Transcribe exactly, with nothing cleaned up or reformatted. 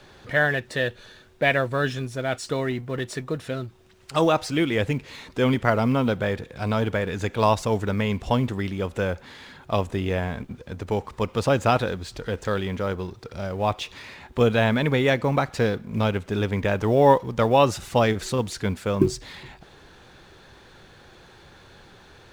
comparing it to better versions of that story, but it's a good film. Oh, absolutely. I think the only part I'm not about annoyed about it is a gloss over the main point, really, of the of the uh, the book. But besides that, it was a thoroughly enjoyable uh, watch. But um, anyway, yeah, going back to Night of the Living Dead, there were there was five subsequent films.